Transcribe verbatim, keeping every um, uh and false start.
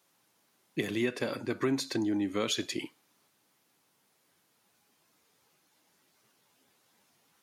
Er lehrte an der Princeton University.